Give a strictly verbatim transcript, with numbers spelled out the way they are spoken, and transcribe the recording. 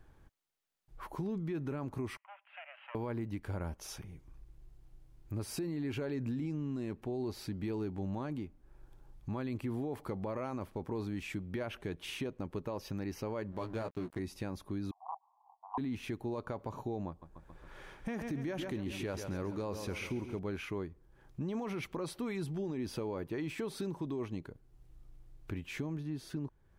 В клубе драм-кружковцы рисовали декорации. На сцене лежали длинные полосы белой бумаги. Маленький Вовка Баранов по прозвищу Бяшка тщетно пытался нарисовать богатую крестьянскую избу, жилище кулака Пахома. «Эх ты, Бяшка несчастная!» — ругался Шурка Большой. «Не можешь простую избу нарисовать, а еще сын художника». «При чем здесь сын